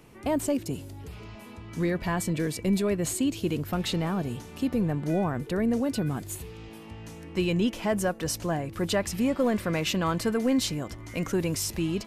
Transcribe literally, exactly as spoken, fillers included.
and safety. Rear passengers enjoy the seat heating functionality, keeping them warm during the winter months. The unique heads-up display projects vehicle information onto the windshield, including speed,